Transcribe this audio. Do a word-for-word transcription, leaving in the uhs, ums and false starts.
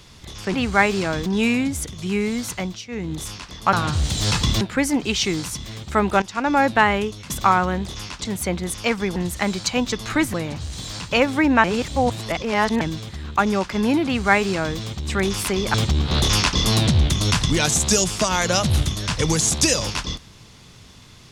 For radio, news, views and tunes on prison issues from Guantanamo Bay, Island, detention centres, everyone's and detention prison every Monday fourth A M on your community radio three C R. We are still fired up and we're still